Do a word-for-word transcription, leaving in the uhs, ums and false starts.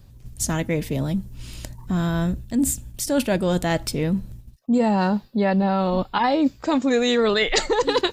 It's not a great feeling. Um, and s- still struggle with that too. Yeah, yeah, no, I completely relate.